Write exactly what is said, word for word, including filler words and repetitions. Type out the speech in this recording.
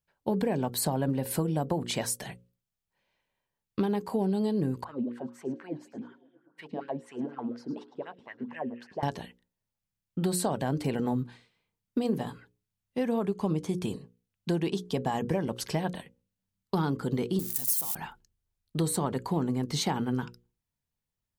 och bröllopssalen blev full av bordsgäster. Men när konungen nu kom in för att se på gästerna fick han väl se honom som icke var klädd i bröllopskläder. Då sade han till honom: min vän, hur har du kommit hit in då du icke bär bröllopskläder? Och han kunde inte svara. Då sade konungen till tjänarna: